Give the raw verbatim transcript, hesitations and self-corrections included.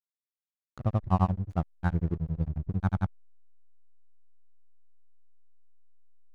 ก็พร้อมสำหรับการลงทุนครับ